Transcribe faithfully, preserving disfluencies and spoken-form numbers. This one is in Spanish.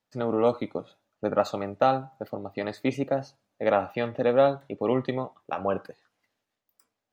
neurológicos, retraso mental, deformaciones físicas, degradación cerebral y, por último, la muerte.